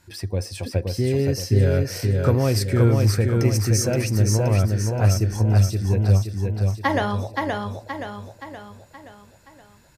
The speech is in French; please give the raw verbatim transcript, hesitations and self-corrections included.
C'est quoi? C'est sur papier? C'est euh, euh, comment est-ce que comment vous est-ce faites que tester ça finalement, ça, finalement à, à ces premiers utilisateurs? Alors, alors, alors, alors, alors.